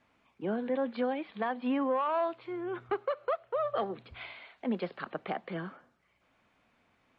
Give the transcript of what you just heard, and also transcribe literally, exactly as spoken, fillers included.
Your little Joyce loves you all, too. Oh, let me just pop a pep pill.